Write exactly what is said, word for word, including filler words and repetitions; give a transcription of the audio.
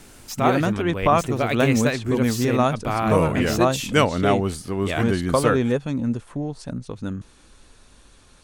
started the elementary part of language when we realized no, yeah. no, and that was that was yeah. good. Scholarly living in the full sense of them.